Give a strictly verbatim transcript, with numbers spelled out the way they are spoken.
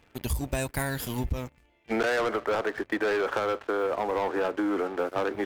Wordt de groep bij elkaar geroepen? Nee, maar dat had ik het idee, dat gaat het uh, anderhalf jaar duren. Daar had ik niet